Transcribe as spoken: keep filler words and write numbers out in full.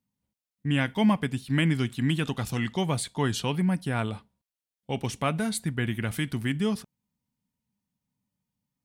Μια ακόμα πετυχημένη δοκιμή για το καθολικό βασικό εισόδημα και άλλα. Όπως πάντα, στην περιγραφή του βίντεο